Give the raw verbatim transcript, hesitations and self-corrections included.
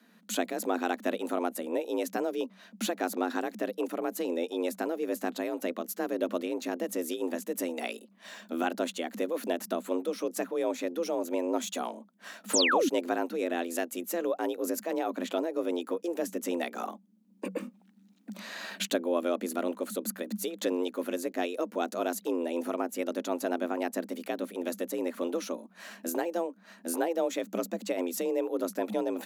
Przekaz ma charakter informacyjny i nie stanowi Przekaz ma charakter informacyjny i nie stanowi wystarczającej podstawy do podjęcia decyzji inwestycyjnej. Wartości aktywów netto funduszu cechują się dużą zmiennością. Fundusz nie gwarantuje realizacji celu ani uzyskania określonego wyniku inwestycyjnego. Szczegółowy opis warunków subskrypcji, czynników ryzyka i opłat oraz inne informacje dotyczące nabywania certyfikatów inwestycyjnych funduszu znajdą, znajdą się w prospekcie emisyjnym udostępnionym w